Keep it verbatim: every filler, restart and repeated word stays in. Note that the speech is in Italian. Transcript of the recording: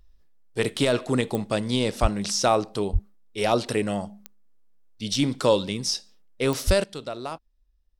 Perché alcune compagnie fanno il salto e altre no, di Jim Collins, è offerto dall'app